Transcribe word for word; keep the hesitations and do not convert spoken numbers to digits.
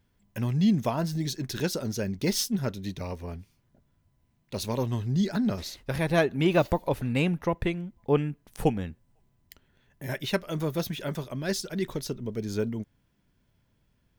er noch nie ein wahnsinniges Interesse an seinen Gästen hatte, die da waren. Das war doch noch nie anders. Doch, er hatte halt mega Bock auf Name-Dropping und Fummeln. Ja, ich habe einfach, was mich einfach am meisten angekotzt hat immer bei der Sendung,